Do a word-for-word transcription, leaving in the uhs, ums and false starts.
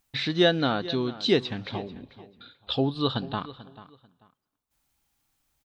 时间呢就借钱炒股，投资很大。